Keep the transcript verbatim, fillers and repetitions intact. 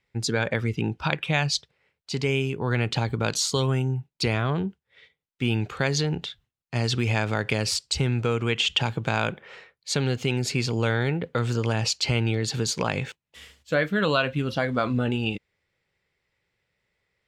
It's About Everything podcast. Today, we're going to talk about slowing down, being present, as we have our guest Tim Bodewich talk about some of the things he's learned over the last ten years of his life. So I've heard a lot of people talk about money.